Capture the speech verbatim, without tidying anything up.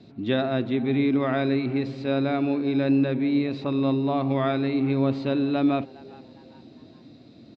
جاء جبريل عليه السلام إلى النبي صلى الله عليه وسلم